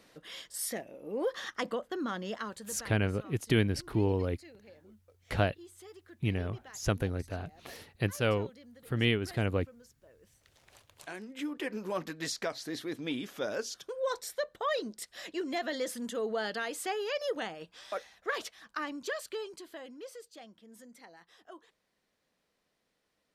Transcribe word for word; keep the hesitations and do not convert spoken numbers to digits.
So I got the money out of the it's kind of it's doing this cool like cut, you know, something like that. And so for me, it was kind of like, and you didn't want to discuss this with me first? What's the point? You never listen to a word I say anyway. I... Right, I'm just going to phone Missus Jenkins and tell her. Oh.